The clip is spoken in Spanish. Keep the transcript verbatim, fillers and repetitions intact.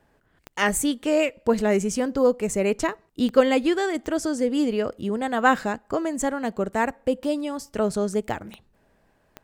Así que, pues la decisión tuvo que ser hecha y con la ayuda de trozos de vidrio y una navaja comenzaron a cortar pequeños trozos de carne.